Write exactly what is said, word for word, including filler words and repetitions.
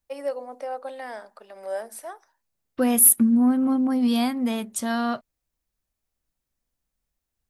Ido, ¿cómo te va con la, con la mudanza? Pues muy, muy, muy bien. De hecho,